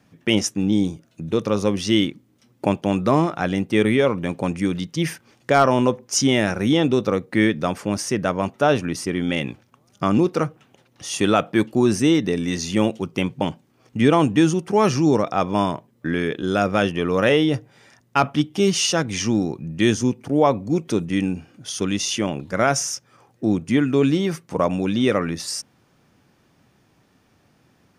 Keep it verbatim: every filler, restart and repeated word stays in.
pince ni d'autres objets contondants à l'intérieur d'un conduit auditif, car on n'obtient rien d'autre que d'enfoncer davantage le cérumen. En outre, cela peut causer des lésions au tympan. Durant deux ou trois jours avant le lavage de l'oreille, appliquez chaque jour deux ou trois gouttes d'une solution grasse ou d'huile d'olive pour amollir le